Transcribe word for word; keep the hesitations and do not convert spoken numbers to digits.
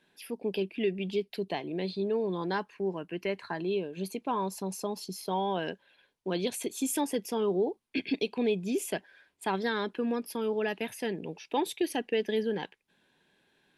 Il faut qu'on calcule le budget total. Imaginons, on en a pour euh, peut-être aller, euh, je sais pas, hein, cinq cents, six cents, euh, on va dire six cents, sept cents euros, et qu'on est dix, ça revient à un peu moins de cent euros la personne. Donc je pense que ça peut être raisonnable.